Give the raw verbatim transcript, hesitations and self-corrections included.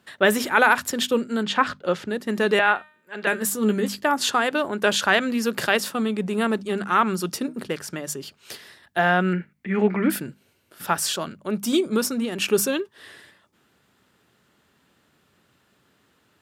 weil sich alle achtzehn Stunden ein Schacht öffnet, hinter der, dann ist so eine Milchglasscheibe und da schreiben die so kreisförmige Dinger mit ihren Armen, so Tintenklecksmäßig. Ähm, Hieroglyphen, fast schon. Und die müssen die entschlüsseln.